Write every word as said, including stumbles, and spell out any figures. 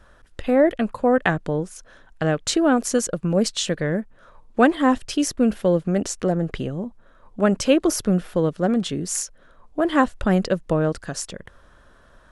Pared and cored apples, allow two ounces of moist sugar, one half teaspoonful of minced lemon peel, one tablespoonful of lemon juice, one half pint of boiled custard.